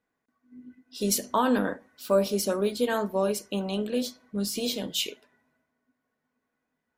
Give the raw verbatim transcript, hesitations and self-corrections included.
He is honored for his original voice in English musicianship.